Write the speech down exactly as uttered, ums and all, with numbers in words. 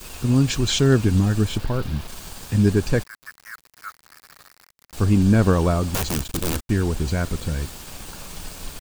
The lunch was served in Margaret's apartment, and the detective, for he never allowed business to interfere with his appetite.